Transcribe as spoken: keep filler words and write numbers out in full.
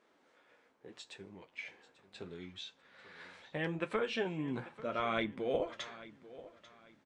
It's too much to lose. Um, the version that I bought